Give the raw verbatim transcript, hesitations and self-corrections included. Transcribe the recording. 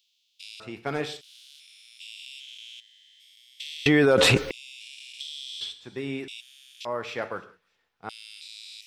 He finished that he to be our shepherd.